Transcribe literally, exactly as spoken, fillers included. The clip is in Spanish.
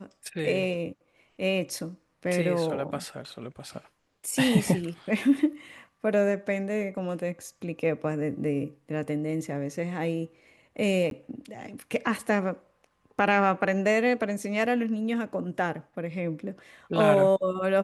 Sí, eh, he hecho, sí, suele pero pasar, suele pasar. sí, sí, pero depende, como te expliqué, pues de, de- de la tendencia. A veces hay eh, hay que hasta para aprender, eh, para enseñar a los niños a contar, por ejemplo, Claro, o los